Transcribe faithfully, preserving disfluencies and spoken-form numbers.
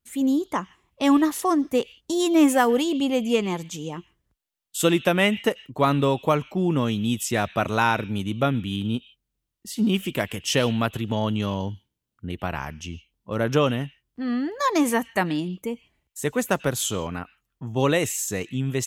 finita e una fonte inesauribile di energia. Solitamente, quando qualcuno inizia a parlarmi di bambini, significa che c'è un matrimonio nei paraggi. Ho ragione? Mm, non esattamente. Se questa persona volesse investire